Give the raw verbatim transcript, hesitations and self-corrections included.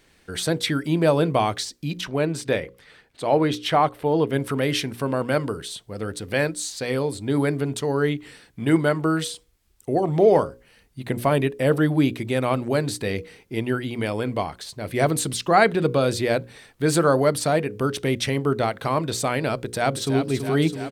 They're sent to your email inbox each Wednesday. It's always chock full of information from our members, whether it's events, sales, new inventory, new members, or more. You can find it every week, again on Wednesday, in your email inbox. Now, if you haven't subscribed to The Buzz yet, visit our website at birch bay chamber dot com to sign up. It's absolutely it's free. Absolutely.